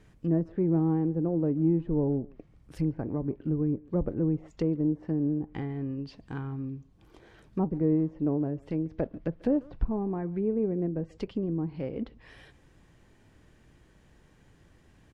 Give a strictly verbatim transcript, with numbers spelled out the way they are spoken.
nursery rhymes and all the usual things like Robert Louis, Robert Louis Stevenson and um, Mother Goose and all those things. But the first poem I really remember sticking in my head